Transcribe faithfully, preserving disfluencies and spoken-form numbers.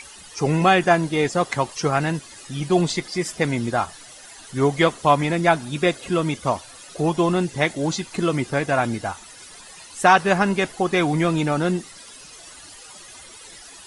종말 단계에서 격추하는 이동식 시스템입니다. 요격 범위는 약 이백 킬로미터, 고도는 백오십 킬로미터에 달합니다. 사드 한 개 포대 운영 인원은